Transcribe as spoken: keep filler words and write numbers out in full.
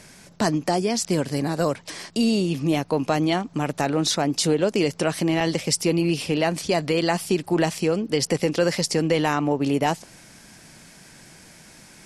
pantallas de ordenador. Y me acompaña Marta Alonso Anchuelo, directora general de Gestión y Vigilancia de la Circulación de este Centro de Gestión de la Movilidad.